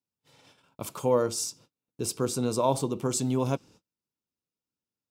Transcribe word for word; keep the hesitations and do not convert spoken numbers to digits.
Of course, this person is also the person you will have